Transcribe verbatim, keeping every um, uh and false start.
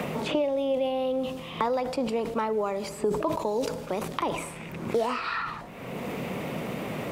cheerleading. I like to drink my water super cold with ice. Yeah.